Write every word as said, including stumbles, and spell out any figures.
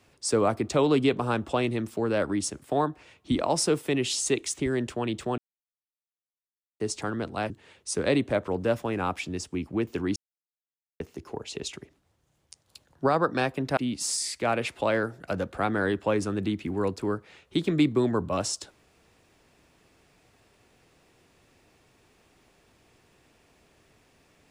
So I could totally get behind playing him for that recent form. He also finished sixth here in twenty twenty. This tournament last. So Eddie Pepperell, definitely an option this week with the recent with the course history. Robert McIntyre, the Scottish player, uh, the primary plays on the D P World Tour. He can be boom or bust.